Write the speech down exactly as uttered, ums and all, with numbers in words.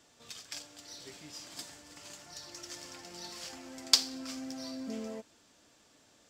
Delícia.